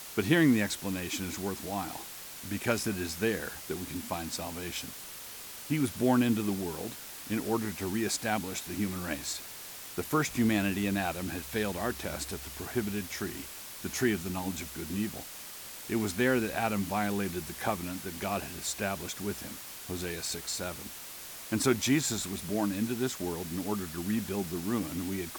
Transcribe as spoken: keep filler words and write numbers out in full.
But hearing the explanation is worthwhile, because it is there that we can find salvation. He was born into the world in order to reestablish the human race. The first humanity in Adam had failed our test at the prohibited tree, the tree of the knowledge of good and evil. It was there that Adam violated the covenant that God had established with him, Hosea six seven. And so Jesus was born into this world in order to rebuild the ruin we had